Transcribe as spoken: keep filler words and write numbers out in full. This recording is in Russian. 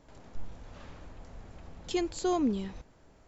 кинцо мне